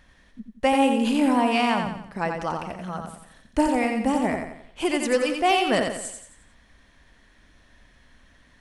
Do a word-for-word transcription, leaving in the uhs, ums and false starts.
"Bang, here I am," cried Blockhead Hans. "Better and better. It is really famous."